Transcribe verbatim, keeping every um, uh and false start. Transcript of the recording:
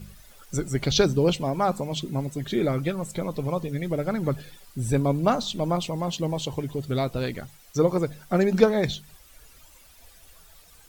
זה, זה קשה, זה דורש מאמץ, ממש מאמץ רגשי, לארגן מסקנות, תובנות, עניינים, בלגנים, אבל זה ממש, ממש, ממש לא מה שיכול לקרות בלהט הרגע. זה לא כזה, אני מתגרש.